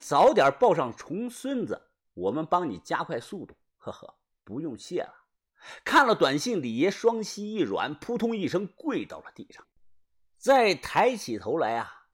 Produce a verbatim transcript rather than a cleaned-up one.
早点抱上重孙子，我们帮你加快速度。呵呵，不用谢了。看了短信，李爷双膝一软，扑通一声跪到了地上。再抬起头来啊，